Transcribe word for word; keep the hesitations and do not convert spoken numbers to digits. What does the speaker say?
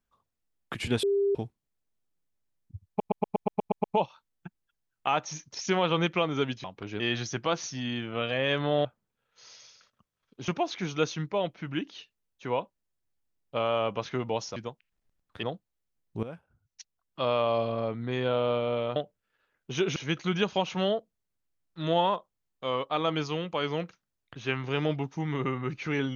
que tu l'as sur trop. Oh. Ah, tu, tu sais, moi, j'en ai plein des habitudes un peu gênantes. Et je sais pas si vraiment... Je pense que je l'assume pas en public, tu vois. Euh, parce que, bon, c'est évident. Et non. Ouais. Euh, mais, euh... bon, je, je vais te le dire franchement, moi, euh, à la maison, par exemple, j'aime vraiment beaucoup me, me curer le